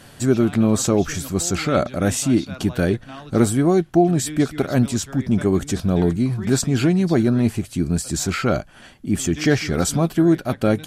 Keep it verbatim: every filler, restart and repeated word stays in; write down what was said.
разведывательного сообщества США, Россия и Китай развивают полный спектр антиспутниковых технологий для снижения военной эффективности США и все чаще рассматривают атаки